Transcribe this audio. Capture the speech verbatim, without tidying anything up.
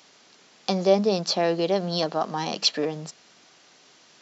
and then they interrogated me about my experience